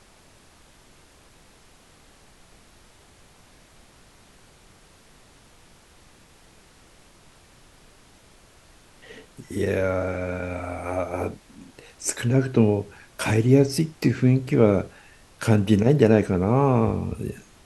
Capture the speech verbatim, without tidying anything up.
いやー、少なくとも帰りやすいっていう雰囲気は感じないんじゃないかな。